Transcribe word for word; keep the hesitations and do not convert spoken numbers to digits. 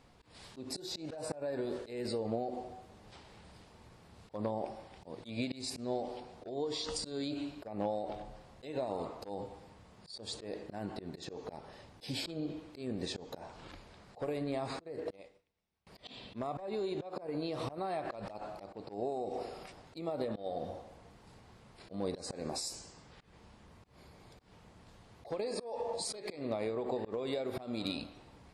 映し出される映像もこのイギリスの王室一家の笑顔と、そして何て言うんでしょうか、気品っていうんでしょうか、これにあふれてまばゆいばかりに華やかだったことを今でも思い出されます。これぞ世間が喜ぶロイヤルファミリー